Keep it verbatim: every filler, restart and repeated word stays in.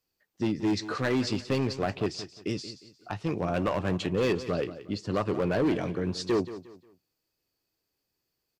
these, these crazy things. Like it's, it's, I think why a lot of engineers like used to love it when they were younger and still